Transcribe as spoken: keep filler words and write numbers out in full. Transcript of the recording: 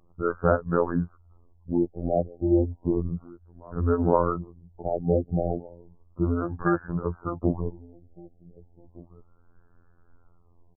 They're fat bellies with a lot of red skin, and they're large, almost mouths, to an impression of simpleton.